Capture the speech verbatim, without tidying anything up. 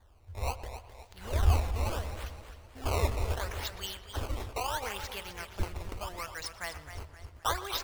Sweet, always giving her coworkers presents. I wish